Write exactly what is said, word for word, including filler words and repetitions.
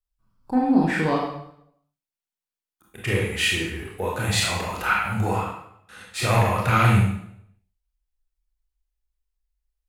公公说：这事我跟小宝谈过，小宝答应。